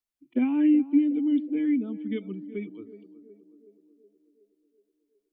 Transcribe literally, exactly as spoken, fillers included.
guy at the end of Mercenary. Now I'm forgetting what his fate was.